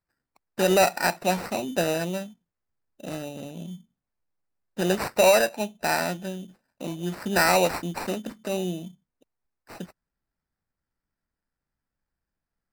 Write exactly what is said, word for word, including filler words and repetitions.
pela atuação dela, é, pela história contada, no final, assim, sempre tão